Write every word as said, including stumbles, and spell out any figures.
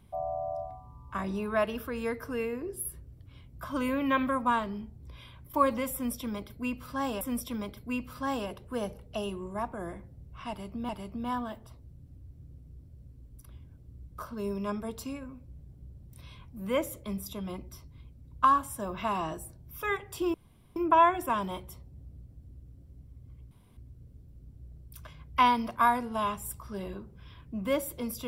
Are you ready for your clues? Clue number one. For this instrument, we play it. Instrument, we play it with a rubber-headed meted mallet. Clue number two. This instrument also has thirteen bars on it. And our last clue. This instrument